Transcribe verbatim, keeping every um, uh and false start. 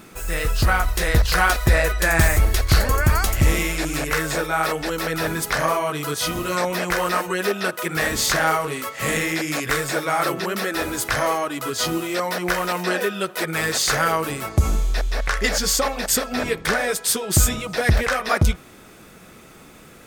That drop, that drop, that thing. Hey, there's a lot of women in this party, but you the only one I'm really looking at, shout it. Hey, there's a lot of women in this party, but you the only one I'm really looking at, shout it. It just only took me a glance to see you back it up like you